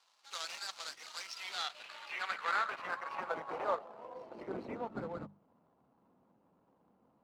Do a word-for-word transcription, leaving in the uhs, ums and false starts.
Para que el país siga, siga mejorando y siga creciendo al interior. Así que lo hicimos, pero bueno.